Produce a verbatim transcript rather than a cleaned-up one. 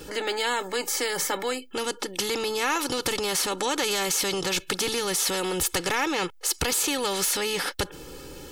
Для меня быть собой. Ну вот для меня внутренняя свобода, я сегодня даже поделилась в своем инстаграме, спросила у своих подписчиков,